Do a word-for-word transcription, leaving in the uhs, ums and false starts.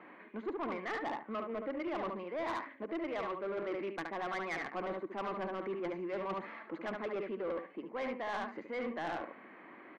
No supone nada, no, no tendríamos ni idea, no tendríamos dolor de tripa cada mañana cuando escuchamos las noticias y vemos pues que han fallecido cincuenta, sesenta...